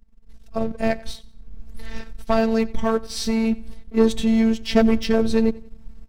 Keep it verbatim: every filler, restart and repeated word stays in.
of x. Finally, part C is to use Chebyshev's inequality